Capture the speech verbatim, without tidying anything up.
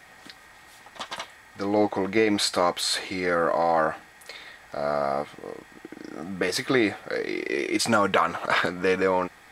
the local GameStops here are uh, basically it's now done. They don't